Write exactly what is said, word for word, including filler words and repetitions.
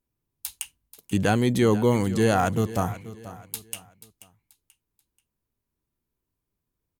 Ìdá méjì ọgọ́rùn-ún jẹ́ àádọ́ta.